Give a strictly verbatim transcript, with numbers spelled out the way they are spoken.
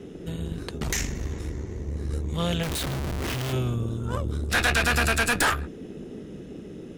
Violence.